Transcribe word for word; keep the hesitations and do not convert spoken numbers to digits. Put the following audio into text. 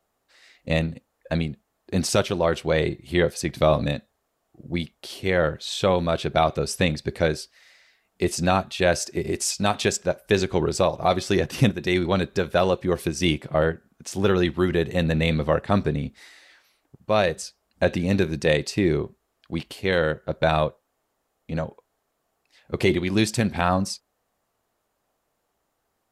And I mean, in such a large way here at Physique Development, we care so much about those things, because it's not just it's not just that physical result. Obviously, at the end of the day, we want to develop your physique. Our it's literally rooted in the name of our company. But at the end of the day, too, we care about, you know, okay, did we lose ten pounds?